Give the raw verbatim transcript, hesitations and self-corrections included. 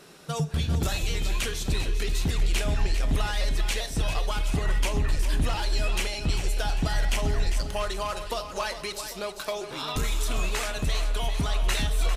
So we like Edgar Christian, bitch thinking on me. I fly as a jet, so I watch for the bogeys. Fly young man getting stopped by the police. I party hard as fuck, white bitches, no Kobe. Three, two, one, I take off like NASA.